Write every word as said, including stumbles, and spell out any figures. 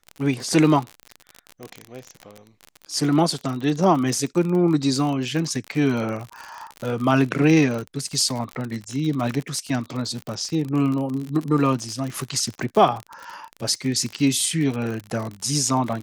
Oui, seulement. Ok, ouais, c'est pas... Seulement soixante-deux ans. Mais ce que nous, nous disons aux jeunes, c'est que euh, euh, malgré euh, tout ce qu'ils sont en train de dire, malgré tout ce qui est en train de se passer, nous, nous, nous, nous leur disons il faut qu'ils se préparent. Parce que ce qui est sûr, euh, dans dix ans, dans